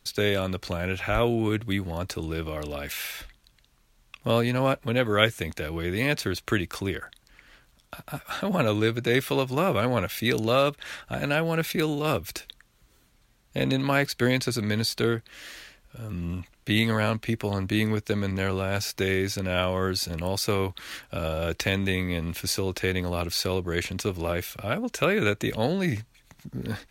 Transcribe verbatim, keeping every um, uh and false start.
stay on the planet, how would we want to live our life? Well, you know what? Whenever I think that way, the answer is pretty clear. I, I want to live a day full of love. I want to feel love, and I want to feel loved. And in my experience as a minister, um, being around people and being with them in their last days and hours, and also uh, attending and facilitating a lot of celebrations of life, I will tell you that the only